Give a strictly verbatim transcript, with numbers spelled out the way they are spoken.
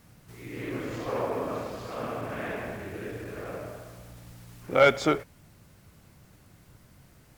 He was told of the Son of Man to be lifted up. That's it.